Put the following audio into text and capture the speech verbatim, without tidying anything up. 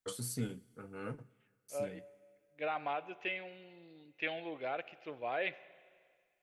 Gosto sim. Aham. Ah, e Sim. Gramado tem um, tem um lugar que tu vai.